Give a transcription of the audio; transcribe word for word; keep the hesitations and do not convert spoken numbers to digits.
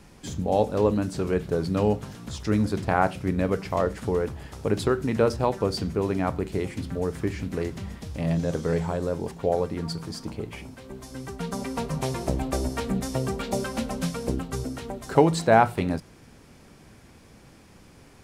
Small elements of it, there's no strings attached, we never charge for it, but it certainly does help us in building applications more efficiently and at a very high level of quality and sophistication. Code staffing is